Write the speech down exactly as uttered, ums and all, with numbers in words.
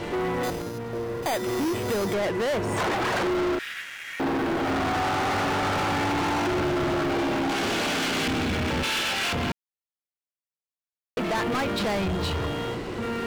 And you still get this. That might change.